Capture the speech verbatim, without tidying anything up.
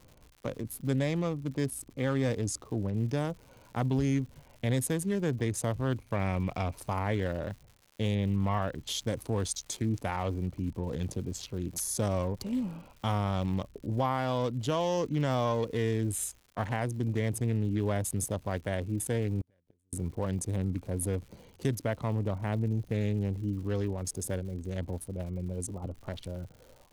but it's the name of this area is Cahuenga, I believe. And it says here that they suffered from a fire in March that forced two thousand people into the streets. So um, while Joel, you know, is or has been dancing in the U S and stuff like that, he's saying that this is important to him because of kids back home who don't have anything, and he really wants to set an example for them, and there's a lot of pressure